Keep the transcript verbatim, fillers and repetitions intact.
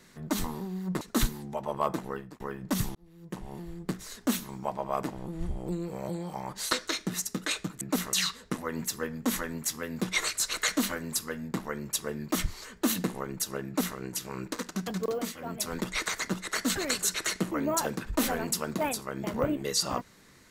Miss up.